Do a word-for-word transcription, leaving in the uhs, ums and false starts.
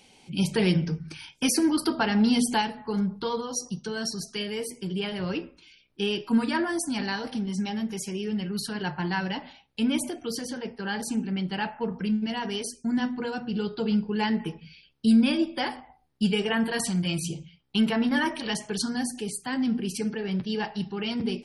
este evento. Es un gusto para mí estar con todos y todas ustedes el día de hoy. Eh, como ya lo han señalado quienes me han antecedido en el uso de la palabra, en este proceso electoral se implementará por primera vez una prueba piloto vinculante, inédita y de gran trascendencia, encaminada a que las personas que están en prisión preventiva y por ende